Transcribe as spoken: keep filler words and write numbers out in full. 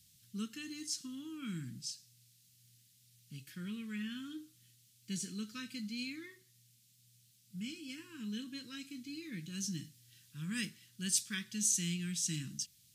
Look at its horns. They curl around. Does it look like a deer? May, yeah, a little bit like a deer, doesn't it? All right, let's practice saying our sounds.